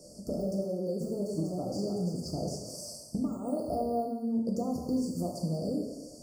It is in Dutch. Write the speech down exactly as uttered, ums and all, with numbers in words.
De leeftijd. Ja, leeftijd. Maar um, daar is wat mee.